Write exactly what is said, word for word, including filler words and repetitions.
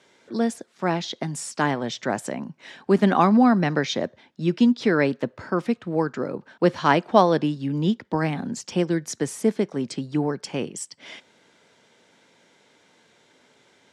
Effortless, fresh, and stylish dressing. With an Armoire membership, you can curate the perfect wardrobe with high-quality, unique brands tailored specifically to your taste.